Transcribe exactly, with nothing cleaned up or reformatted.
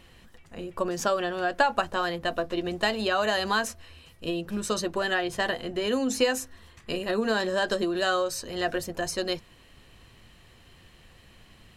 eh, comenzado una nueva etapa, estaba en etapa experimental y ahora además eh, incluso se pueden realizar denuncias. Eh, algunos de los datos divulgados en la presentación de